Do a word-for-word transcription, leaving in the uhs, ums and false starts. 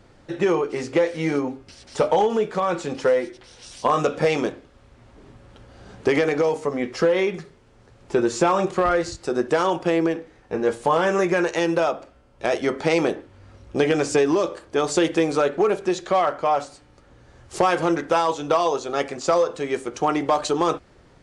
do is get you to only concentrate on the payment. They're going to go from your trade to the selling price to the down payment, and they're finally going to end up at your payment. And they're going to say, look, they'll say things like, what if this car costs five hundred thousand dollars and I can sell it to you for twenty bucks a month?